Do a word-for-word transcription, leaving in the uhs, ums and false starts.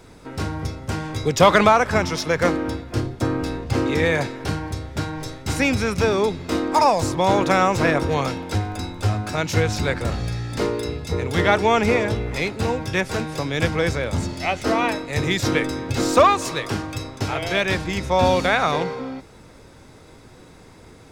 We're talking about a country slicker. Yeah. Seems as though all small towns have one. A country slicker. And we got one here. Ain't no different from any place else. That's right. And he's slick. So slick. I bet if he fall down,